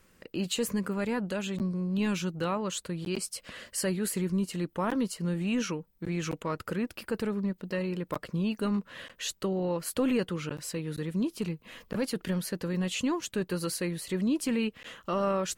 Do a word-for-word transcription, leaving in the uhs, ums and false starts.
И, честно говоря, даже не ожидала, что есть союз ревнителей памяти, но вижу, вижу по открытке, которую вы мне подарили, по книгам, что сто лет уже союза ревнителей. Давайте вот прямо с этого и начнем, что это за союз ревнителей, что